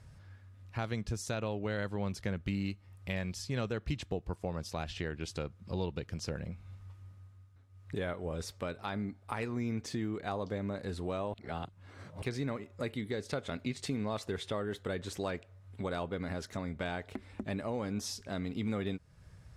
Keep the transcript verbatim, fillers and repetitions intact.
having to settle where everyone's going to be. And, you know, their Peach Bowl performance last year, just a, a little bit concerning. Yeah, it was. But I'm I lean to Alabama as well. Because, you know, like you guys touched on, each team lost their starters, but I just like what Alabama has coming back. And Owens, I mean, even though he didn't